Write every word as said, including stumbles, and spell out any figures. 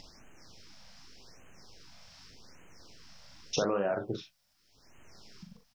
चलो यार कुछ